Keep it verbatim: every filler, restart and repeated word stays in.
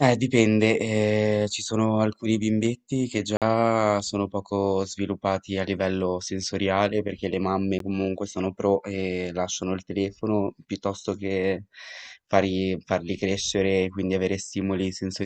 Eh, dipende, eh, ci sono alcuni bimbetti che già sono poco sviluppati a livello sensoriale perché le mamme comunque sono pro e lasciano il telefono piuttosto che farli, farli crescere e quindi avere stimoli sensoriali